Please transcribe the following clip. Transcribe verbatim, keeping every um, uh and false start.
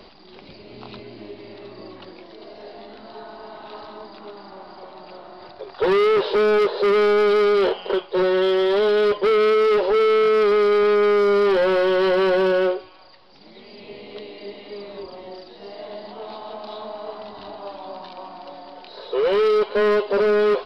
Свято